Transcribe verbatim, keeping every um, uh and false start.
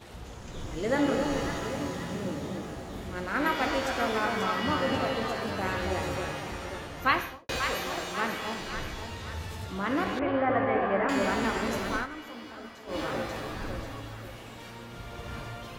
తల్లిదండ్రులు మా నాన్న పట్టించుకోవాలి, మా అమ్మ కూడా పట్టించుకుంటాను. ఫస్ట్ వన్ మన పిల్లల దగ్గర మనం స్థానం సంపాదించుకోవాలి.